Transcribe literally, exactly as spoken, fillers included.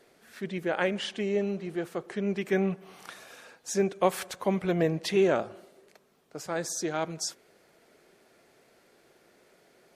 für die wir einstehen, die wir verkündigen, sind oft komplementär. Das heißt, sie haben